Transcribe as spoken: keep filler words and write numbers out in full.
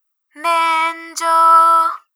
免除